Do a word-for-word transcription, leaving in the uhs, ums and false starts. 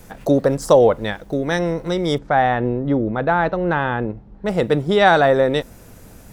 กูเป็นโสดเนี่ยกูแม่งไม่มีแฟนอยู่มาได้ต้องนานไม่เห็นเป็นเหี้ยอะไรเลยเนี่ย